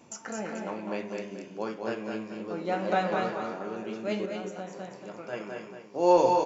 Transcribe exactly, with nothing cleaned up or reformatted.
Young man, boy time, oh young time, when when young time. Oh.